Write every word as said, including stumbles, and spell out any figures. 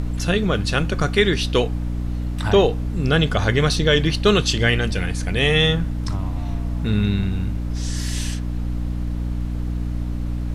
最後までちゃんと書ける人と何か励ましがいる人の違いなんじゃないですかね。あうん